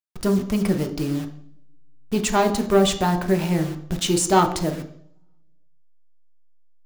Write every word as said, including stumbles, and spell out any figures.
Don't think of it, dear. He tried to brush back her hair, but she stopped him.